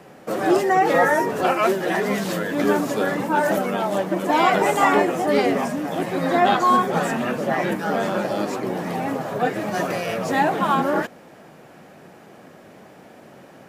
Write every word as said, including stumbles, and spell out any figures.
Joe Hopper.